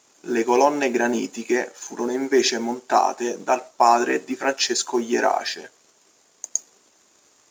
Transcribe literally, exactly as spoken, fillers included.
Le colonne granitiche furono invece montate dal padre di Francesco Jerace.